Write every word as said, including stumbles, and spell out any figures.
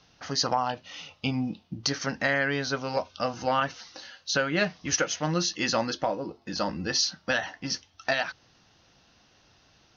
survive in different areas of of life. So yeah, Eustrepsipondylus is on this part of the, is on this uh, is uh,